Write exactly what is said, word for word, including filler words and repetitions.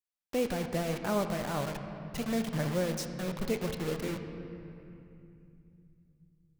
Day by day, hour by hour, take note of my words, I will predict what you will do.